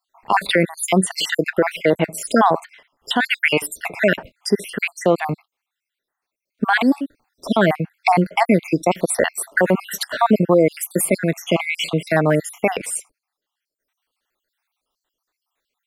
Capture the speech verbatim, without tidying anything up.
After an censorship record had stalled, China raised the grid to three children. Money, time, and energy deficits are the most common words the sandwich generation families face.